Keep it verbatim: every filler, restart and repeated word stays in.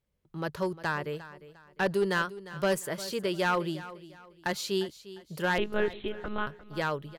ꯃꯊꯧ ꯇꯥꯔꯦ, ꯑꯗꯨꯅ ꯕꯁ ꯑꯁꯤꯗ ꯌꯥꯎꯔꯤ ꯑꯁꯤ ꯗ꯭ꯔꯥꯏꯚꯔ ꯁꯤꯠ ꯑꯃ ꯌꯥꯎꯔꯤ꯫